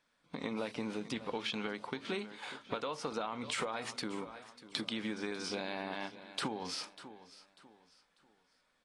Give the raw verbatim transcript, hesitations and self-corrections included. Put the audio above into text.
in like in the deep ocean very quickly, but also the army tries to to give you these uh, tools.